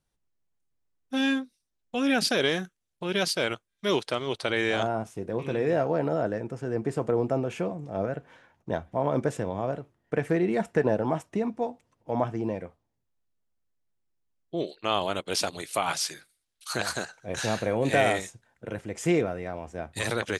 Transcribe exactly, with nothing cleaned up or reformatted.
Eh, podría ser, ¿eh? Podría ser. Me gusta, me gusta la idea. Ah, si te gusta la idea, Mm, bueno, dale. Entonces te empiezo preguntando yo. A ver, ya, vamos, empecemos. A ver, ¿preferirías tener más tiempo o más dinero? uh, no, bueno, pero esa es muy fácil. Ah, es una pregunta Eh, s- reflexiva, digamos, ya. es Vamos.